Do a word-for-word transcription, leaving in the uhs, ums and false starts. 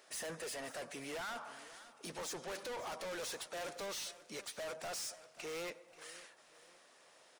presentes en esta actividad y por supuesto a todos los expertos y expertas que